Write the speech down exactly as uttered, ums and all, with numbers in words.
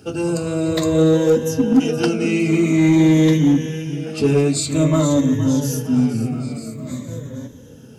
خودت میدونی که عشق من هستی